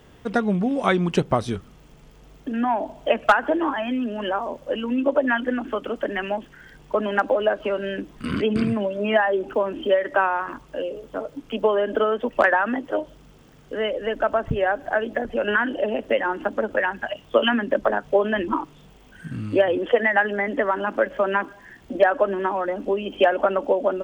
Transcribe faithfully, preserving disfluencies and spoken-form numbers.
Tacumbú hay mucho espacio. No, espacio no hay en ningún lado. El único penal que nosotros tenemos con una población disminuida y con cierta eh, tipo dentro de sus parámetros de, de capacidad habitacional es Esperanza, pero Esperanza es solamente para condenados. Mm. Y ahí generalmente van las personas ya con una orden judicial cuando cuando